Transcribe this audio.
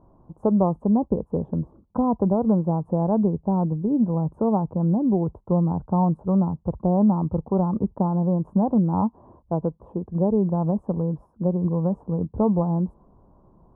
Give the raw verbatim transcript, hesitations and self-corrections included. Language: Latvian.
Tas atbalsts ir nepieciešams. Kā tad organizācijā radīt tādu vidi, lai cilvēkiem nebūtu tomēr kauns runāt par tēmām, par kurām it kā neviens nerunā, tātad šī garīgā veselības, garīgo veselību problēmas.